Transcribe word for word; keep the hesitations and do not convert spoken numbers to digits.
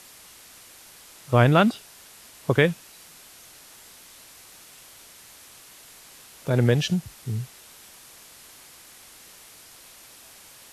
Rheinland? Okay. Deine Menschen? Hm.